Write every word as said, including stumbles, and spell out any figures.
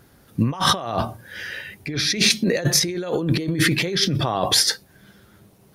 Macher, Geschichtenerzähler und Gamification-Papst.